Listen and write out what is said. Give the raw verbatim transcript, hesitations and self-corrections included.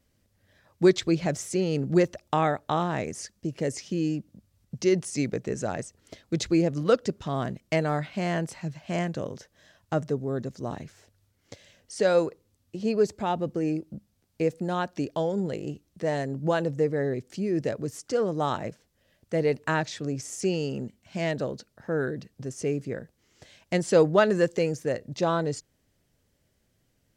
which we have seen with our eyes, because he did see with his eyes, which we have looked upon and our hands have handled of the word of life. So he was probably, if not the only, then one of the very few that was still alive that had actually seen, handled, heard the Savior. And so one of the things that John is